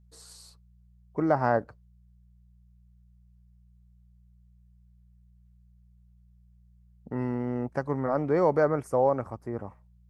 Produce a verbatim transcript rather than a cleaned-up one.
كل حاجة. مم، تاكل من عنده ايه؟ هو بيعمل صواني خطيرة.